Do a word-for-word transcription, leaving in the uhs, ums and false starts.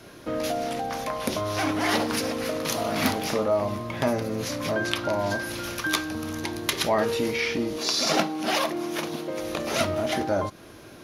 Alright, put um, pens, nice cloth, warranty sheets. Actually, that